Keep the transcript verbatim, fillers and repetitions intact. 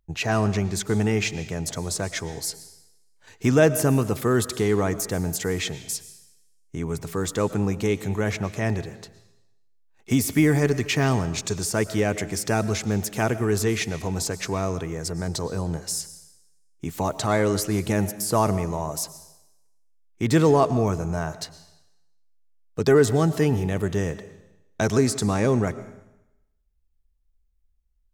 and challenging discrimination against homosexuals. He led some of the first gay rights demonstrations. He was the first openly gay congressional candidate. He spearheaded the challenge to the psychiatric establishment's categorization of homosexuality as a mental illness. He fought tirelessly against sodomy laws. He did a lot more than that. But there is one thing he never did, at least to my own record.